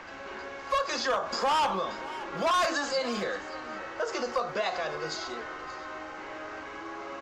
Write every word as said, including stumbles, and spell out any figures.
Fuck is your problem? Why is this in here? Let's get the fuck back out of this shit.